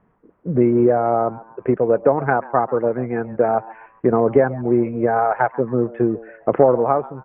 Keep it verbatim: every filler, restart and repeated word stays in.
the, uh, the people that don't have proper living. And, uh, you know, again, we uh, have to move to affordable housing